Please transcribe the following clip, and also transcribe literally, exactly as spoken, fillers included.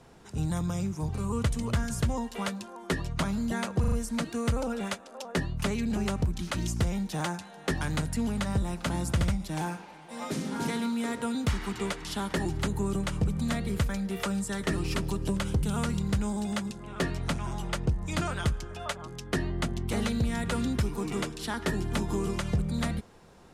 In a my room, roll two and smoke one. Wind that waist Motorola. Girl, you know your booty is danger. And nothing when I like past danger. Telling me I don't do Shako, Bugoro. Waiting I they find it for inside your shokoto. Girl, you know. You know now. Telling me I don't do Shako, Bugoro. Waiting I